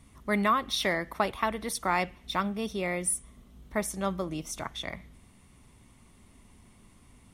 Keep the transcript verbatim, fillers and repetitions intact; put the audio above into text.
We're not sure quite how to describe Zhang Gehir's personal belief structure.